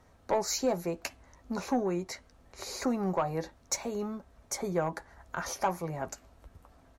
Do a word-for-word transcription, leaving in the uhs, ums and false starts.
bolsiefig, nghlwyd, llwyngwair, teim, taeog a llafliad.